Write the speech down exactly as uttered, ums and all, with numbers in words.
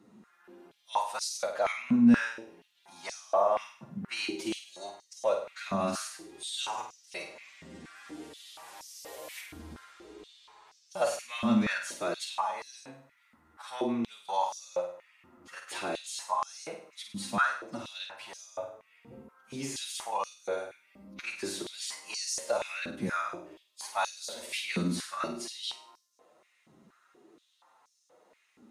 Og første gang jeg video-podcast sorting. Das machen wir in zwei Teile. Kommende Woche der Teil zwei zum zweiten Halbjahr. Diese Folge geht es um das erste Halbjahr zwanzig vierundzwanzig.